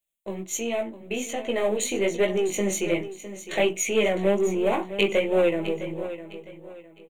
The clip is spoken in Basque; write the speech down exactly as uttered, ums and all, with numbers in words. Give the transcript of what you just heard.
Ontzian, bi zati nagusi desberdintzen ziren, jaitsiera modulua eta igoera modulua.